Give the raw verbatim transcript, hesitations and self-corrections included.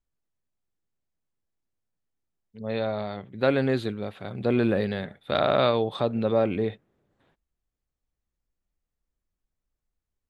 هي ده اللي نزل بقى، فاهم؟ ده اللي لقيناه. ف وخدنا بقى الايه.